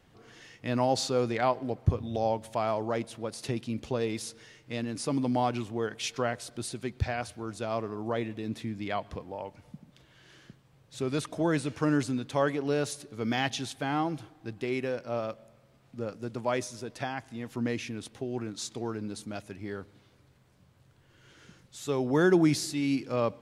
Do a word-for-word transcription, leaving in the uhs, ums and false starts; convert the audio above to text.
And also the output log file writes what's taking place. And in some of the modules where it extracts specific passwords out, it'll write it into the output log. So this queries the printers in the target list. If a match is found, the data, uh, the, the device is attacked, the information is pulled, and it's stored in this method here. So where do we see uh,